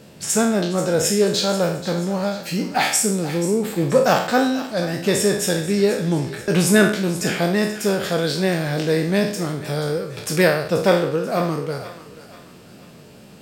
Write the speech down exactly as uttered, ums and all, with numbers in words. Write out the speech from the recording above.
السنة المدرسية إن شاء الله نتموها في أحسن الظروف وبأقل انعكاسات سلبية ممكن. رزنامة الامتحانات خرجناها هالأيامات معناتها بالطبيعة تطلب الأمر بها.